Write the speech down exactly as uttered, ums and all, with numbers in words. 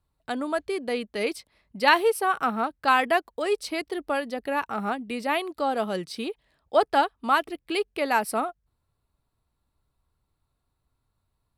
अनुमति दैत अछि जाहिसँ अहाँ कार्डक ओहि क्षेत्र पर जकरा अहाँ डिजाइन कऽ रहल छी ओतय मात्र क्लिक कयलासँ